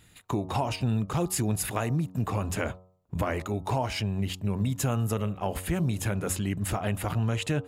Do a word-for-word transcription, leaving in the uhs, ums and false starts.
GoCaution kautionsfrei mieten konnte. Weil GoCaution nicht nur Mietern, sondern auch Vermietern das Leben vereinfachen möchte,